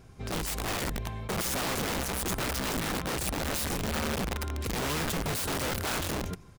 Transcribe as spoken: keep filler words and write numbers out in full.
celebrations of twenty twenty anniversary of the city. In order to pursue their passion,